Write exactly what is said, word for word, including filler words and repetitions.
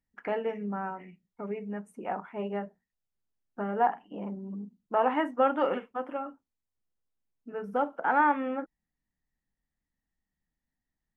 اتكلم مع طبيب نفسي او حاجة. فلا يعني بلاحظ برضو الفترة. بالظبط انا عم